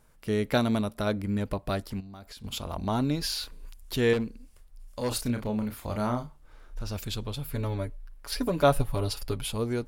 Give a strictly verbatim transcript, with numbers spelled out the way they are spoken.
και κάναμε ένα tag, ναι παπάκι μου Μάξιμος Σαλαμάνης, και ως την επόμενη φορά θα σας αφήσω όπως αφήνω με σχεδόν κάθε φορά σε αυτό το επεισόδιο,